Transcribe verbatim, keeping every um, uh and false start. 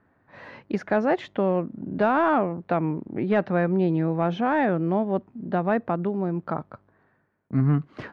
И сказать, что да, там, я твое мнение уважаю, но вот давай подумаем, как. Угу.